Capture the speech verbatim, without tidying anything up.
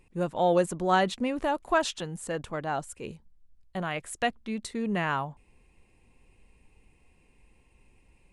"You have always obliged me without question," said Twardowski, "and I expect you to now."